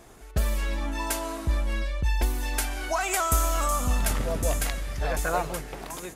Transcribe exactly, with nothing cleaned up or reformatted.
Waalaikumsalam.